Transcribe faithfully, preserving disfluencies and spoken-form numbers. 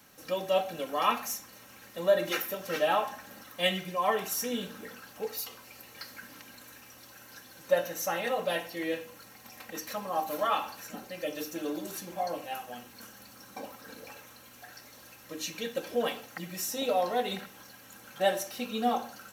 build up in the rocks and let it get filtered out. And you can already see here, whoops, that the cyanobacteria is coming off the rocks. I think I just did a little too hard on that one. But you get the point. You can see already that it's kicking up